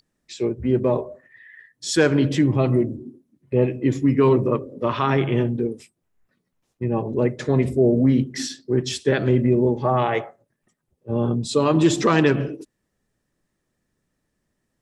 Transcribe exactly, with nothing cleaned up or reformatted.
So it'd be about seventy-two hundred that if we go to the, the high end of, you know, like twenty-four weeks, which that may be a little high. Um, so I'm just trying to